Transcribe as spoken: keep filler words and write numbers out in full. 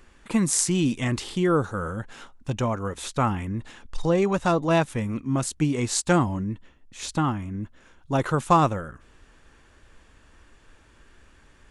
can see and hear her, the daughter of Stein, play without laughing must be a stone, Stein, like her father.